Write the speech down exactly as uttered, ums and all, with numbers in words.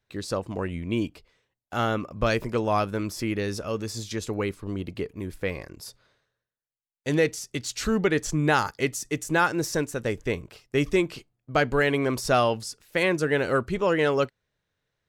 yourself more unique. Um, but I think a lot of them see it as, oh, this is just a way for me to get new fans. And that's, it's true, but it's not. It's it's not in the sense that they think. They think by branding themselves, fans are going to, or people are going to look,